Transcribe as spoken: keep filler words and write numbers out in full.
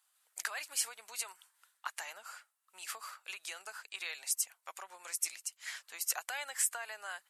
Говорить мы сегодня будем о тайнах, мифах, легендах и реальности. Попробуем разделить. То есть о тайнах Сталина